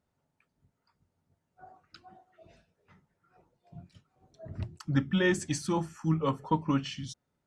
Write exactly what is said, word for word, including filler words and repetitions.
The place is so full of cockroaches.